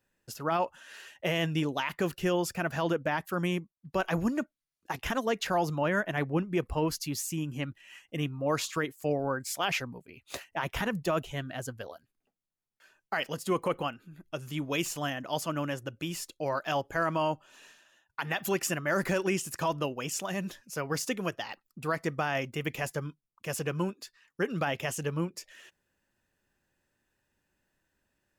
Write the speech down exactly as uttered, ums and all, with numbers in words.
throughout, and the lack of kills kind of held it back for me. But I wouldn't have, I kind of like Charles Moyer, and I wouldn't be opposed to seeing him in a more straightforward slasher movie. I kind of dug him as a villain. All right, let's do a quick one. The Wasteland, also known as The Beast or El Paramo. On Netflix in America, at least, it's called The Wasteland. So we're sticking with that. Directed by David Castam- Casademont, written by Casademont.